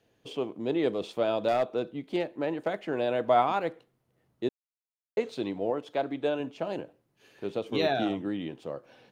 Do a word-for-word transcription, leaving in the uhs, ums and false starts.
So many of us found out that you can't manufacture an antibiotic in the States anymore. It's got to be done in China because that's where yeah. the key ingredients are.